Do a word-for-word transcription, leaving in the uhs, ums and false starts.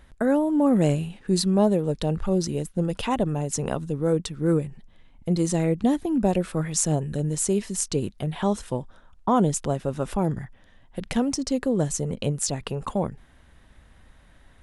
Earl Moray, whose mother looked on Posey as the macadamizing of the road to ruin, and desired nothing better for her son than the safe estate and healthful, honest life of a farmer, had come to take a lesson in stacking corn.